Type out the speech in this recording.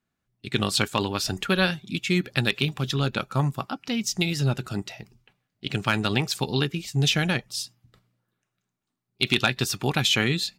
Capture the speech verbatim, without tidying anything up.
You can also follow us on Twitter, YouTube, and at gamepodular dot com for updates, news, and other content. You can find the links for all of these in the show notes. If you'd like to support our shows,